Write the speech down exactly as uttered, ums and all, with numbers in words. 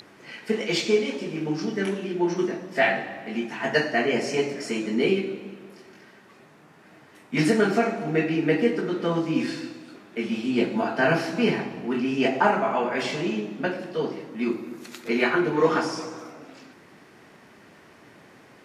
في الاشكالات اللي موجوده واللي موجوده فعلا اللي تحدثت عليها سيادتك سيد النائب، يلزمنا نفرق ما بين مكاتب التوظيف اللي هي معترف بها واللي هي أربعة وعشرين مكتب توظيف اليوم اللي عندهم رخص